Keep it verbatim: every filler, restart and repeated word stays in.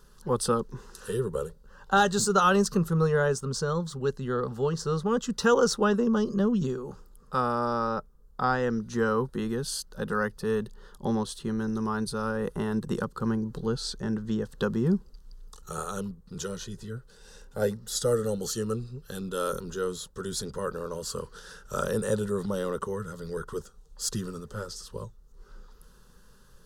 What's up? Hey, everybody. Uh, just so the audience can familiarize themselves with your voices, why don't you tell us why they might know you? Uh, I am Joe Begas. I directed Almost Human, The Mind's Eye, and the upcoming Bliss and V F W. Uh, I'm Josh Ethier. I started Almost Human, and uh, I'm Joe's producing partner and also uh, an editor of my own accord, having worked with Steven in the past as well.